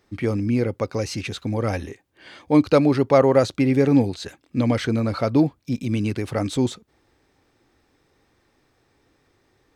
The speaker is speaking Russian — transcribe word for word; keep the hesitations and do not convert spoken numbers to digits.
чемпион мира по классическому ралли. Он к тому же пару раз перевернулся, но машина на ходу и именитый француз